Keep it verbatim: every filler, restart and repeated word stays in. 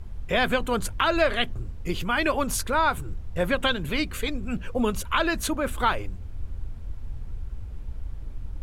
Er wird uns alle retten. Ich meine uns Sklaven. Er wird einen Weg finden, um uns alle zu befreien.